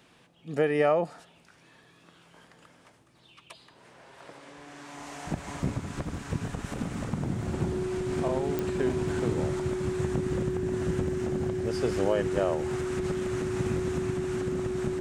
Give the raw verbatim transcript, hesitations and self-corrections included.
video. Oh, too cool. This is the way to go.